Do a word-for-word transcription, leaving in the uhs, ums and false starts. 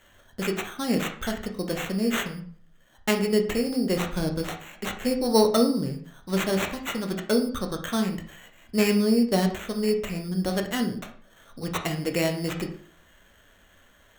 as its highest practical destination, and in attaining this purpose is capable only of a satisfaction of its own proper kind, namely that from the attainment of an end, which end again is to